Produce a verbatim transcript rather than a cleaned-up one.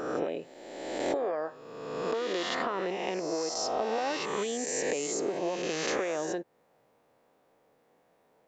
Four, Burbage Common and Woods, a large green space with walking trails and